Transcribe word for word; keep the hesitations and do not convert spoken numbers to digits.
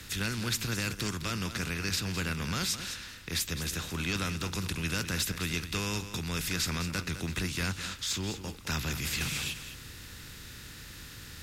Final muestra de arte urbano que regresa un verano más este mes de julio, dando continuidad a este proyecto, como decías Amanda, que cumple ya su octava edición.